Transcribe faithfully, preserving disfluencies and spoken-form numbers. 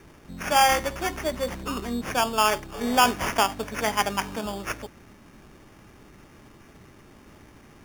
So the kids are just eating some like lunch stuff because they had a McDonald's.